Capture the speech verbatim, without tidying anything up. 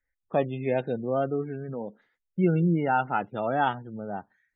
会计学很多都是那种定义呀、法条呀什么的，